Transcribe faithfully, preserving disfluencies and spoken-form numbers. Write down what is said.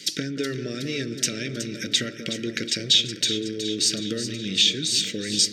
spend their money and time and attract public attention to some burning issues, for instance